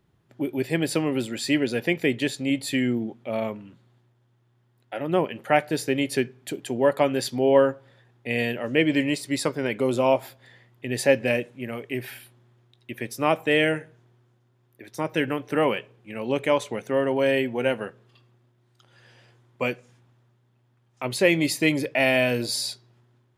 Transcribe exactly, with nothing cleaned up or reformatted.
with, with him and some of his receivers, I think they just need to, um, I don't know, in practice they need to, to, to work on this more, and or maybe there needs to be something that goes off in his head that, you know, if if it's not there, if it's not there, don't throw it. You know, look elsewhere, throw it away, whatever. But I'm saying these things as